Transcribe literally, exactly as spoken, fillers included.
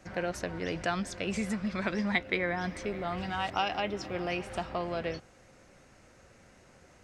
but also really dumb species and we probably might be around too long. And I, I, I just released a whole lot of